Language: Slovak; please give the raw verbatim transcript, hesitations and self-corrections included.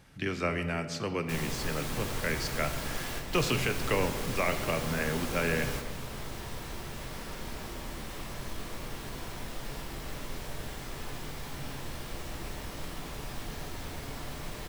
dio zavináč slobodný vysielač bodka es ká. To sú všetko základné údaje.